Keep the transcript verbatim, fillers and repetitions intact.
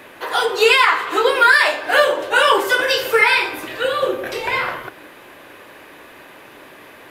Oh yeah! Who am I? Ooh! Ooh! Somebody's friends! Ooh! Yeah!